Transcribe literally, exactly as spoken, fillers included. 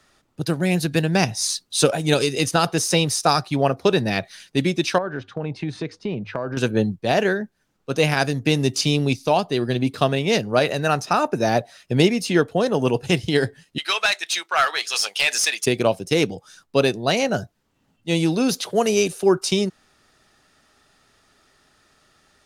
but the Rams have been a mess. So, you know, it, it's not the same stock you want to put in that. They beat the Chargers twenty-two sixteen. Chargers have been better, but they haven't been the team we thought they were going to be coming in, right? And then on top of that, and maybe to your point a little bit here, you go back to two prior weeks. Listen, Kansas City, take it off the table. But Atlanta, you know, you lose twenty-eight fourteen.